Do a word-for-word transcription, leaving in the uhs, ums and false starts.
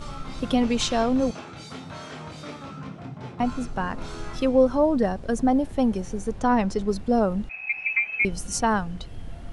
He can be shown behind his back. He will hold up as many fingers as the times it was blown gives the sound.